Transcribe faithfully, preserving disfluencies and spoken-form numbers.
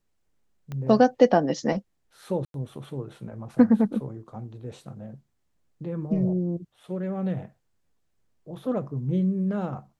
で、尖ってたんですね。そうそうそうそうですね。まさにそそういう感じでしたね。でも、うん。それはね、おそらくみんな